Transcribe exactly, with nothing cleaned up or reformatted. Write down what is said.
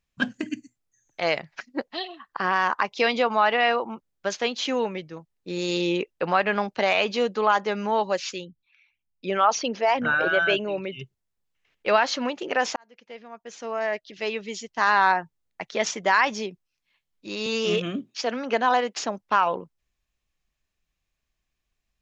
É. A- aqui onde eu moro é um- bastante úmido. E eu moro num prédio, do lado é morro, assim. E o nosso inverno, ele é Ah, bem úmido. entendi. Eu acho muito engraçado que teve uma pessoa que veio visitar aqui a cidade e, Uhum. se eu não me engano, ela era de São Paulo.